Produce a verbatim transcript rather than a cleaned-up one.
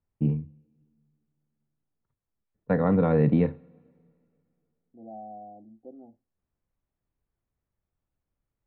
Sí, está acabando la batería. de la linterna.